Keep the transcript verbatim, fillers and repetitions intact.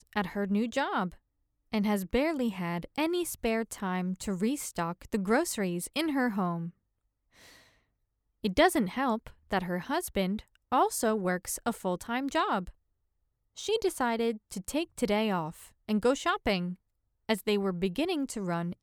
at her new job and has barely had any spare time to restock the groceries in her home. It doesn't help that her husband also works a full-time job. She decided to take today off and go shopping, as they were beginning to run